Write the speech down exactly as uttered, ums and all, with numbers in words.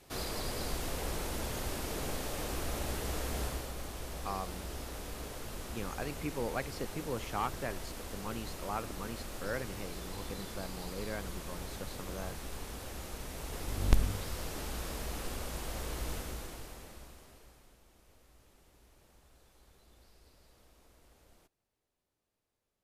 Um, you know, I think people, like I said, people are shocked that it's the money's, a lot of the money's deferred. I mean, hey, we'll get into that more later. I know we're going to discuss some of that.